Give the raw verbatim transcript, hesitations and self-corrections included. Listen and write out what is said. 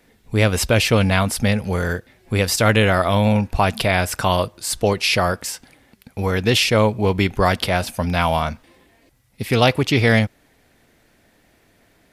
we have a special announcement where we have started our own podcast called Sports Sharks, where this show will be broadcast from now on. If you like what you're hearing,